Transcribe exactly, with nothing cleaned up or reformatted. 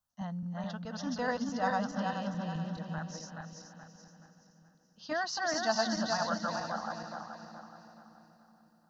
And Rachel Gibson Barrett is definitely a difference. Here are some suggestions that might work really well.